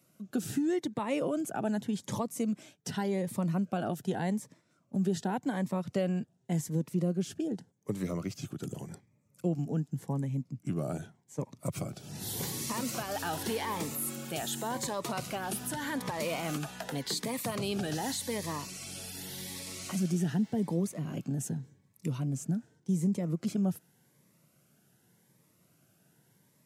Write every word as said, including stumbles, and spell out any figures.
gefühlt bei uns, aber natürlich trotzdem Teil von Handball auf die Eins. Und wir starten einfach, denn es wird wieder gespielt. Und wir haben richtig gute Laune. Oben, unten, vorne, hinten. Überall. So. Abfahrt. Handball auf die Eins. Der Sportschau-Podcast zur Handball-E M mit Stefanie Müller-Spira. Also diese Handball-Großereignisse, Johannes, ne? Die sind ja wirklich immer